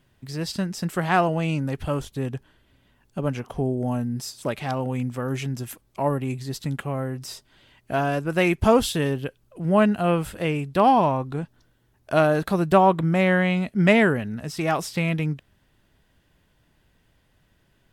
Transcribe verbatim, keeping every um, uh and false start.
existence. And for Halloween, they posted a bunch of cool ones, like Halloween versions of already existing cards. Uh, but they posted one of a dog, uh, it's called the dog Marin. Marin. It's the outstanding